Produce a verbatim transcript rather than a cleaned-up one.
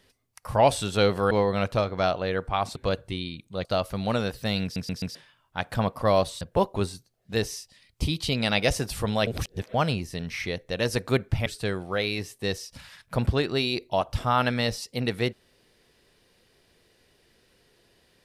crosses over what we're going to talk about later, possibly, but the like stuff. And one of the things I come across in the book was this teaching, and I guess it's from like the twenties and shit, that as a good parent to raise this completely autonomous individual